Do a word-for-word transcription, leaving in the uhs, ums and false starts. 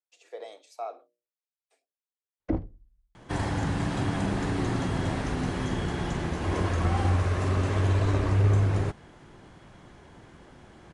diferente, sabe?